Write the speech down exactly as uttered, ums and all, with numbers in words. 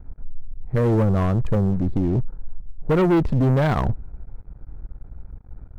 Harry went on, turning to Hugh. "What are we to do now?"